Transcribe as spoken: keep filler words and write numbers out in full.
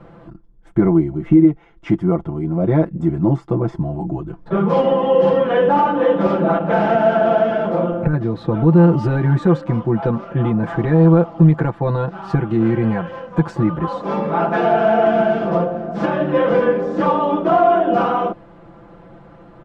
Впервые в эфире четвёртого января девяносто восьмого года. Радио «Свобода», за режиссерским пультом Лина Ширяева, у микрофона Сергей Еренян. Экслибрис.